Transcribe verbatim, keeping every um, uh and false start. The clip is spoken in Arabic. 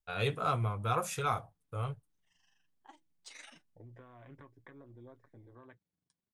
هيبقى ما بيعرفش يلعب، تمام. انت انت بتتكلم دلوقتي، خلي بالك.